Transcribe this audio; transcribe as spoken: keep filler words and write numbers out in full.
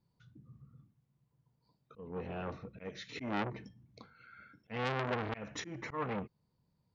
So we have x cubed. And we're going to have two turning